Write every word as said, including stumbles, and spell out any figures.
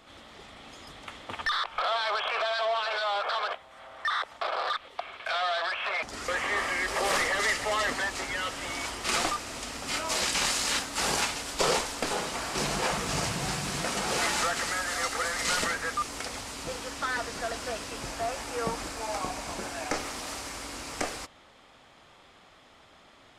Alright, we see that line uh, coming. Alright, we're seeing. We're seeing reporting heavy fire venting out the... He's recommending he'll put any members in. Engine five is gonna take it. Thank you.